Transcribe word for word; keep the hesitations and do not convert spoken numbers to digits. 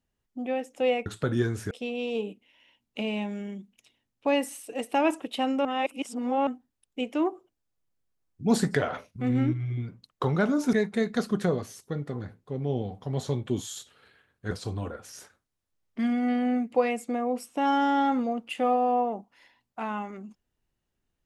Yo estoy Experiencia. aquí, em, pues, estaba escuchando a ¿y tú? Música. Ujú. Mm, con ganas, ¿qué, qué- qué escuchabas? Cuéntame, ¿cómo, cómo son tus eh, sonoras? Mm, pues, me gusta mucho,